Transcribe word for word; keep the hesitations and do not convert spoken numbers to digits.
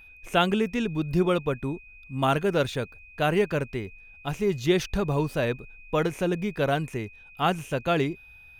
सांगलीतील बुद्धिबळपटू, मार्गदर्शक, कार्यकर्ते असे ज्येष्ठ भाऊसाहेब पडसलगीकरांचे आज सकाळी